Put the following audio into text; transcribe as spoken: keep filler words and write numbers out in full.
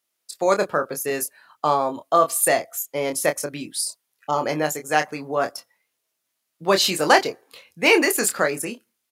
for the purposes um, of sex and sex abuse. Um, and that's exactly what, what she's alleging. Then this is crazy.